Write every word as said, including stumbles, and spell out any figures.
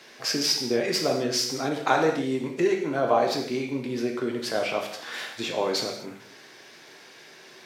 Marxisten, der Islamisten, eigentlich alle, die in irgendeiner Weise gegen diese Königsherrschaft sich äußerten.